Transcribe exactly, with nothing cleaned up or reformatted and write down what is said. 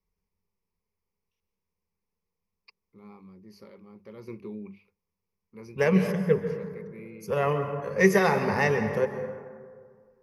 لا، ما دي صعب. ما انت لازم تقول، لازم لا مش تجس. فاكر. اسال كانت ايه؟ اسال عن المعالم طيب.